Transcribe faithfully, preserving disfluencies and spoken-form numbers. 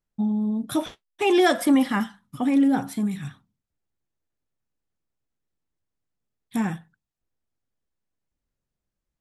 อ๋อเขาให้เลือกใช่ไหมคะเขาให้เลือกใช่ไหมคะค่ะ